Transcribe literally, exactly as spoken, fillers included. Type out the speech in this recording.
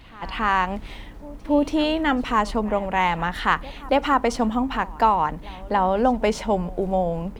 ทางผู้ที่นำพาชมโรงแรมอะค่ะได้พาไปชมห้องพักก่อนแล้วลงไปชมอุโมงค์